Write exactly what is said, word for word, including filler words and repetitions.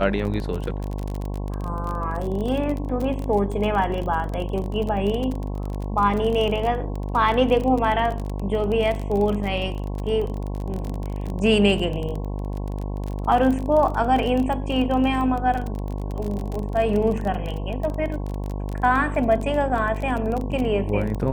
गाड़ियों की सोच रहे। हाँ ये थोड़ी सोचने वाली बात है, क्योंकि भाई पानी नहीं रहेगा, पानी देखो हमारा जो भी है सोर्स है कि जीने के लिए, और उसको अगर इन सब चीज़ों में हम अगर उसका यूज़ कर लेंगे तो फिर कहाँ से बचेगा, कहाँ से हम लोग के लिए से? वही तो